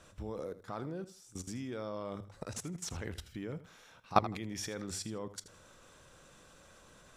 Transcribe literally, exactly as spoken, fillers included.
Wo, äh, Cardinals, sie äh, sind zwei und vier, haben gegen die Seattle Seahawks